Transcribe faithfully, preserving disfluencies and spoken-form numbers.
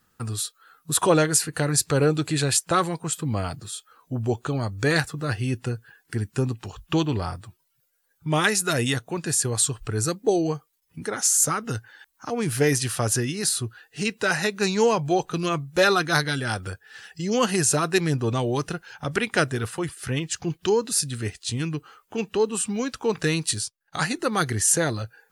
Os colegas ficaram esperando o que já estavam acostumados, o bocão aberto da Rita, gritando por todo lado. Mas daí aconteceu a surpresa boa, engraçada. Ao invés de fazer isso, Rita arreganhou a boca numa bela gargalhada, e uma risada emendou na outra. A brincadeira foi em frente, com todos se divertindo, com todos muito contentes. A Rita Magricela